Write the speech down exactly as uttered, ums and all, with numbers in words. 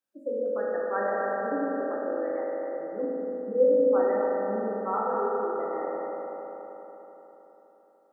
செய்யப்பட்ட பலர் விடுவிக்கப்பட்டுள்ளனர். மேலும் பலர் இன்னும் காவலில் உள்ளனர்.